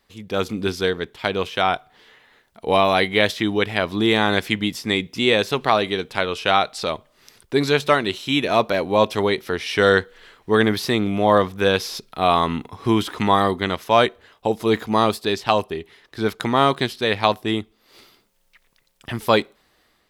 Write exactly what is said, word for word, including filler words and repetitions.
He doesn't deserve a title shot. Well, I guess you would have Leon if he beats Nate Diaz. He'll probably get a title shot. So things are starting to heat up at welterweight for sure. We're going to be seeing more of this. Um, who's Kamaru going to fight? Hopefully Kamaru stays healthy. Because if Kamaru can stay healthy and fight